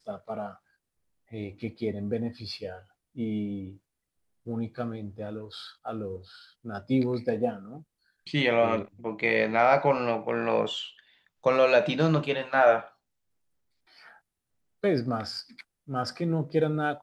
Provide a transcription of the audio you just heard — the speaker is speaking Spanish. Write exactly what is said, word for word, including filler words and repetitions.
está para eh, que quieren beneficiar y únicamente a los, a los nativos de allá, ¿no? Sí, Eh, porque nada con, lo- con los, con los latinos no quieren nada. pues más, más que no quieran nada